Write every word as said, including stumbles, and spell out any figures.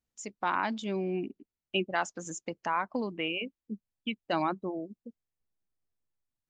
participar de um, entre aspas, espetáculo desse, que são adultos.